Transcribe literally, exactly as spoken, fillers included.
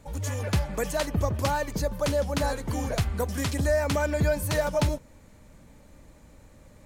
Bajali papali chepa nebo nalikura Gabrigile amano yonse yabamu